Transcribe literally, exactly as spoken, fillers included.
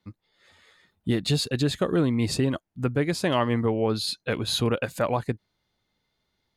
yeah, it just it just got really messy. And the biggest thing I remember was it was sort of it felt like a